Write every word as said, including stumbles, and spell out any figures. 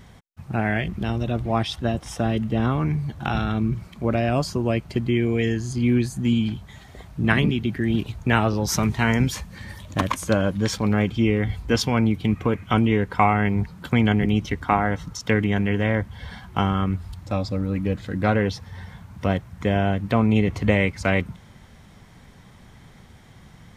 Alright, now that I've washed that side down, um, what I also like to do is use the ninety degree nozzle sometimes. That's uh, this one right here. This one you can put under your car and clean underneath your car if it's dirty under there. Um, it's also really good for gutters, but uh, don't need it today because I